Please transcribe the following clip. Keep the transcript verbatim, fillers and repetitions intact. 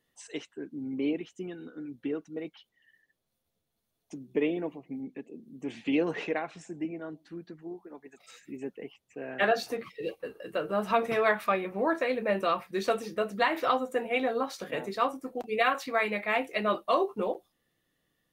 is echt meer richting een, een beeldmerk te brengen of, of het, er veel grafische dingen aan toe te voegen? Of is het, is het echt... Uh... Ja, dat, is natuurlijk, dat, dat hangt heel erg van je woordelement af. Dus dat, is, dat blijft altijd een hele lastige. Ja. Het is altijd een combinatie waar je naar kijkt. En dan ook nog